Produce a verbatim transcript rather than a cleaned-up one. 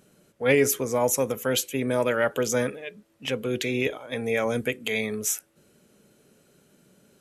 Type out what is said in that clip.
Weisz was also the first female to represent Djibouti in the Olympic Games.